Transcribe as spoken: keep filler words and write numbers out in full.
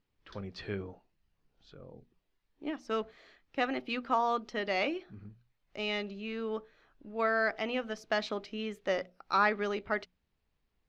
twenty-two. So. Yeah. So, Kevin, if you called today mm-hmm. and you were any of the specialties that I really part